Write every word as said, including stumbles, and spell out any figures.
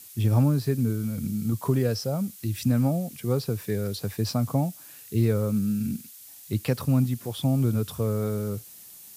J'ai vraiment essayé de me, me, me coller à ça. Et finalement, tu vois, ça fait, ça fait cinq ans. Et, euh, et quatre-vingt-dix pour cent de notre, euh,